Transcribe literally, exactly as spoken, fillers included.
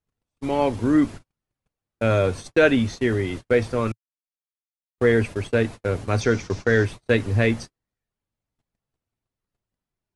small group uh, study series based on prayers for Satan, uh, my search for prayers Satan hates.